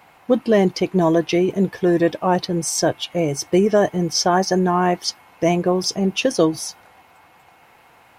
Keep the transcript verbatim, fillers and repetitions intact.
Woodland technology included items such as beaver incisor knives, bangles, and chisels.